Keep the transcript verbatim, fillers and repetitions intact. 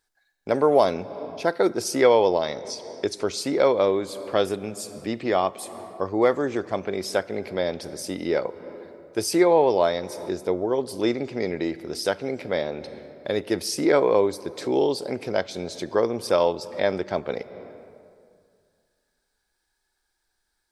Number one, check out the C O O Alliance. It's for C O Os, presidents, V P Ops, or whoever is your company's second in command to the C E O. The C O O Alliance is the world's leading community for the second in command, and it gives C O Os the tools and connections to grow themselves and the company.